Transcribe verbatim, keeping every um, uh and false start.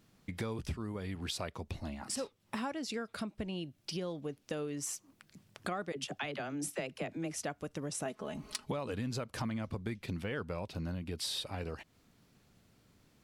go through a recycle plant. So how does your company deal with those garbage items that get mixed up with the recycling? Well, it ends up coming up a big conveyor belt, and then it gets either